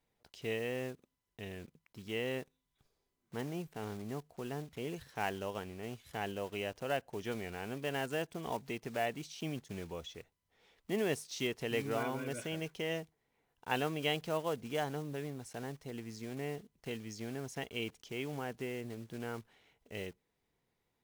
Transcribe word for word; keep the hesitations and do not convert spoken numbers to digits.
که دیگه من نمیفهمم اینا کلا خیلی خلاقن. اینا این خلاقیت ها رو از کجا میارن؟ به نظرتون آپدیت بعدیش چی میتونه باشه؟ میدونست چیه تلگرام؟ مثل اینه که الان میگن که آقا دیگه الان ببین مثلا تلویزیون تلویزیون مثلا هشت کی اومده، نمیدونم